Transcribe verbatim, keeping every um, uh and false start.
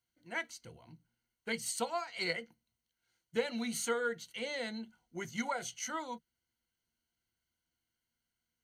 next to them. They saw it. Then we surged in with U S troops.